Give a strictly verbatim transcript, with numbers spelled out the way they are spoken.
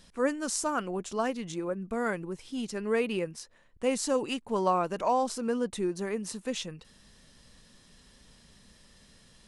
For in the sun which lighted you and burned with heat and radiance, they so equal are that all similitudes are insufficient.